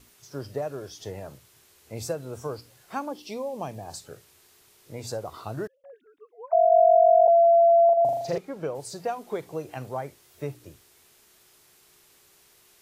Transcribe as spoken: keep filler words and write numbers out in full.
master's debtors to him. And he said to the first, how much do you owe my master? And he said, a hundred. Take your bill, sit down quickly, and write fifty.